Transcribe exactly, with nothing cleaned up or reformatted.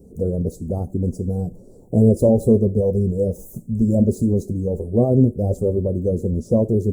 their embassy documents and that. And it's also the building, if the embassy was to be overrun, that's where everybody goes into shelters.